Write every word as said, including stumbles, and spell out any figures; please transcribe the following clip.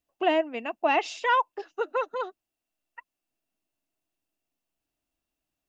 lên vì nó quá sốc.